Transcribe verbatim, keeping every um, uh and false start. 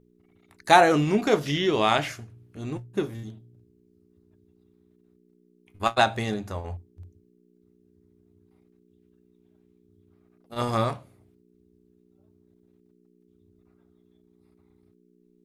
Cara, eu nunca vi, eu acho. Eu nunca vi. Vale a pena, então. Aham.